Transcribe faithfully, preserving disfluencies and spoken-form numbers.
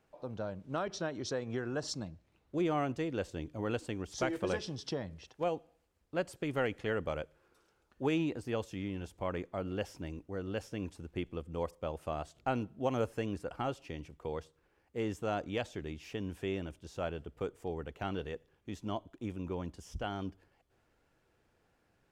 them down. Now tonight you're saying you're listening. We are indeed listening, and we're listening respectfully. So your position's changed? Well, let's be very clear about it. We, as the Ulster Unionist Party, are listening. We're listening to the people of North Belfast. And one of the things that has changed, of course, is that yesterday Sinn Féin have decided to put forward a candidate who's not even going to stand